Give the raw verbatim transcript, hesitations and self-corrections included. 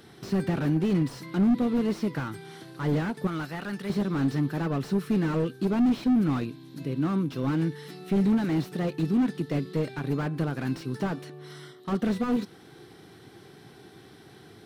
A Terrendins, en un poble de secà. Allà, quan la guerra entre germans encarava el seu final, hi va néixer un noi, de nom Joan, fill d'una mestra i d'un arquitecte arribat de la gran ciutat. El trasbals